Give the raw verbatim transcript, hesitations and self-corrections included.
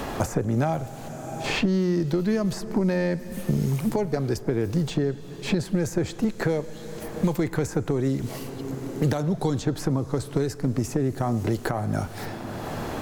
la seminar și Dudu îmi spune, vorbeam despre religie și îmi spune să știi că mă voi căsători, dar nu concep să mă căsătoresc în biserica anglicană.